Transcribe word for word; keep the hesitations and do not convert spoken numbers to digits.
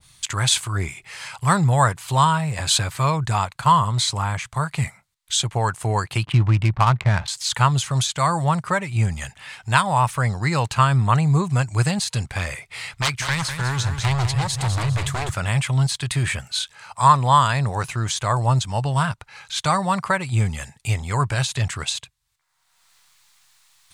stress-free. Learn more at flysfo.com slash parking. Support for K Q E D podcasts comes from Star One Credit Union, now offering real-time money movement with Instant Pay. Make transfers and payments instantly between financial institutions, online or through Star One's mobile app. Star One Credit Union, in your best interest.